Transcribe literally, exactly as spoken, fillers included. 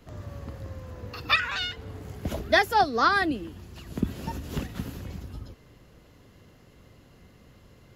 That's Alani.